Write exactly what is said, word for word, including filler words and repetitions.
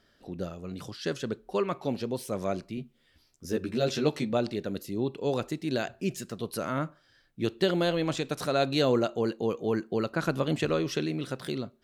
נקודה, אבל אני חושב שבכל מקום שבו סבלתי, זה בגלל שלא קיבלתי את המציאות, או רציתי להאיץ את התוצאה יותר מהר ממה שהייתה צריכה להגיע, או, או, או, או, או לקחת דברים שלא היו שלי מלכתחילה.